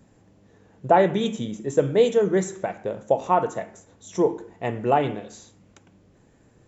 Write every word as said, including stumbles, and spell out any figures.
Diabetes is a major risk factor for heart attacks, stroke and blindness.